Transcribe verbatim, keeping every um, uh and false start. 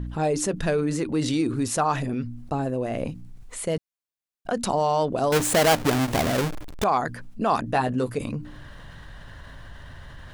I suppose it was you who saw him, by the way, said a tall, well-set-up young fellow, dark, not bad-looking.